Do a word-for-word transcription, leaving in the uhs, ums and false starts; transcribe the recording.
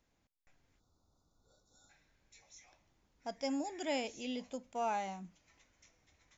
а ты мудрая или тупая